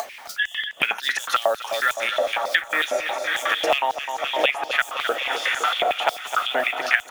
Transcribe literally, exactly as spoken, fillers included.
But the police are tunnel, place the chopper, the chopper, underneath the cap.